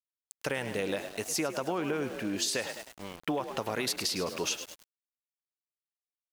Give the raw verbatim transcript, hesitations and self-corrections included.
trendeille, että sieltä voi löytyä se tuottava riskisijoitus,